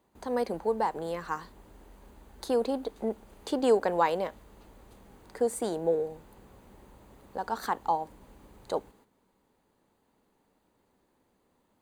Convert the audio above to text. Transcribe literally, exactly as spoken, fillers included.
ทำไมถึงพูดแบบนี้อะคะคิวที่ที่ดิวกันไว้เนี่ยคือสี่โมงแล้วก็คัทออฟจบ